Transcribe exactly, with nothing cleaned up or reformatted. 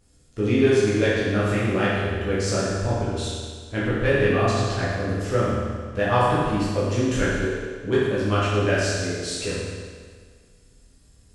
The leaders neglected nothing likely to excite the populace, and prepared their last attack on the throne, their after peace of June twentieth, with as much audacity as skill.